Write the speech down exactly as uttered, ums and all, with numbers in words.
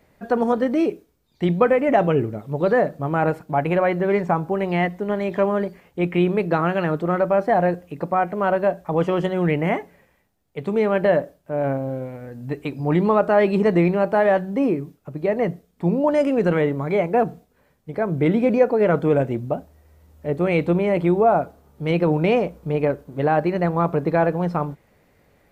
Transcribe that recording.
මොහොතේදී තිබ්බට වැඩිය ඩබල් වුණා. මොකද මම අර බටහිර වෛද්‍යවරුන් සම්පූර්ණයෙන් ඈත් වුණා මේ ක්‍රමවලින්. ඒ ක්‍රීම් එක ගානක නැවතුනාට පස්සේ අර එකපාරටම අරක අවශෝෂණය වුණේ නැහැ. එතුමිය මට මුලින්ම වතාවේ ගිහිලා දෙවෙනි වතාවේ යද්දී අපි කියන්නේ තුන් ගුණයකින් විතර වැඩි. මගේ ඇඟ නිකන් බෙලි ගෙඩියක් වගේ රතු වෙලා තිබ්බා. එතුමිය එතුමිය කිව්වා මේක වුණේ මේක වෙලා තියෙන දැන් ඔයා ප්‍රතිකාරකමේ